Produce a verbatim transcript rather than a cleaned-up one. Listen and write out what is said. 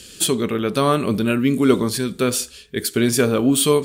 que relataban o tener vínculo con ciertas experiencias de abuso